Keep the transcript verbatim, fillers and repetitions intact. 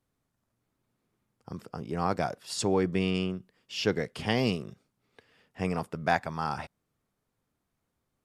I'm, you know, I got soybean, sugar cane hanging off the back of my